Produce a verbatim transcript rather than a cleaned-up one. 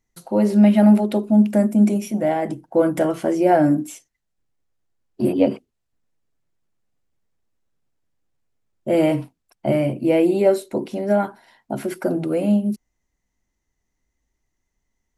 coisas, mas já não voltou com tanta intensidade quanto ela fazia antes. E é, é, e aí aos pouquinhos ela, ela foi ficando doente.